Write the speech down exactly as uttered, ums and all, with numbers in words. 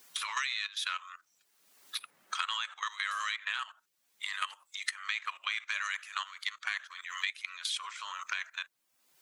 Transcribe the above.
story is um, kind of like where we are right now. You know, you can make a way better economic impact when you're making a social impact that